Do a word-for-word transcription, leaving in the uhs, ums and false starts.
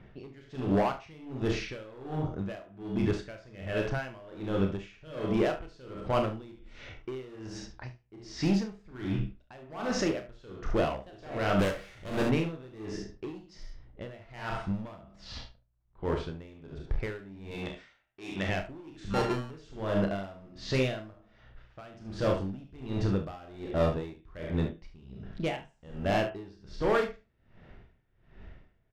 interested in watching the show that we'll be discussing ahead of time, I'll let you know that the show, the episode of Quantum Leap is, I, it's season three. I want to say episode twelve. It's around there. And the name of it is Eight and a Half Months. Of course, a name that is parodying eight and a half weeks. But in this one, um, Sam finds himself leaping into the body of a pregnant teen. Yes. And that is the story.